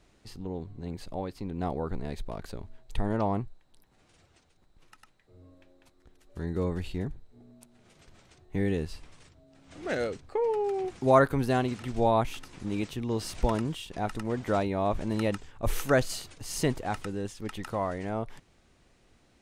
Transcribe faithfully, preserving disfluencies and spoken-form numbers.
These little things always seem to not work on the Xbox, so let's turn it on. We're gonna go over here. Here it is. Well, cool. Water comes down, you get you washed, and you get your little sponge afterward, dry you off, and then you had a fresh scent after this with your car, you know?